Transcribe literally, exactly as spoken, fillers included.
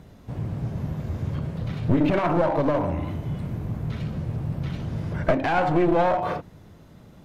We cannot walk alone. And as we walk,